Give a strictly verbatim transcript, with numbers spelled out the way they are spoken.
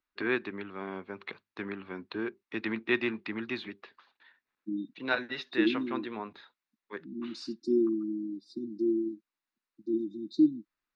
deux, deux mille vingt, vingt-quatre, deux mille vingt-deux et deux mille et deux deux mille dix-huit. Mmh. Finaliste et champion du monde. Oui. C'était celle de, de l'Argentine.